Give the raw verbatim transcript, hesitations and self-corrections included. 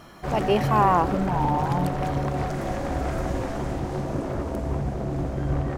สวัสดีค่ะคุณหมอ